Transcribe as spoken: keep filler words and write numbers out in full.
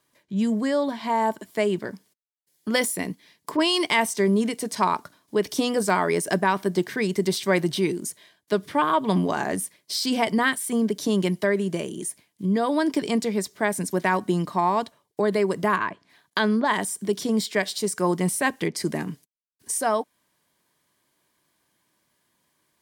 You will have favor. Listen, Queen Esther needed to talk with King Ahasuerus about the decree to destroy the Jews. The problem was she had not seen the king in thirty days. No one could enter his presence without being called, or they would die, unless the king stretched his golden scepter to them. So